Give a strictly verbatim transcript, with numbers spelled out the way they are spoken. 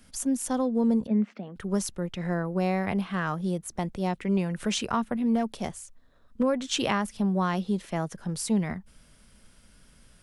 Some subtle woman instinct whispered to her where and how he had spent the afternoon, for she offered him no kiss, nor did she ask him why he had failed to come sooner.